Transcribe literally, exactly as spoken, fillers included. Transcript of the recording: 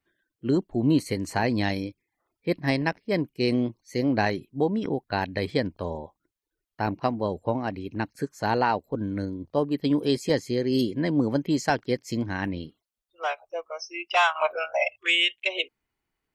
หรือผู้มีเส้นสายใหญ่เฮ็ดให้นักเรียนเก่งเสียงใดบ่มีโอกาสได้เรียนต่อตามคำเว้าของอดีตนักศึกษาลาวคนหนึ่งต่อวิทยุเอเชียเสรีในมื้อวันที่ยี่สิบเจ็ดสิงหาคมนี้หลายเขาเจ้าก็ซื้อจ้างมานั่นแหละเวทก็เห็น